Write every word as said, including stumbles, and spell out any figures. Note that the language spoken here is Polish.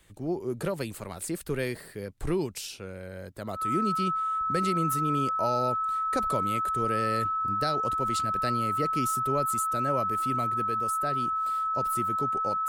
growe informacje, w których prócz tematu Unity będzie między innymi o Capcomie, który dał odpowiedź na pytanie, w jakiej sytuacji stanęłaby firma, gdyby dostali opcję wykupu od